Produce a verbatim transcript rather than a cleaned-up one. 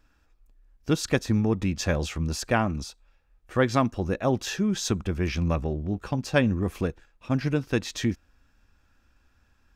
thus getting more details from the scans. For example, the L two subdivision level will contain roughly one hundred thirty-two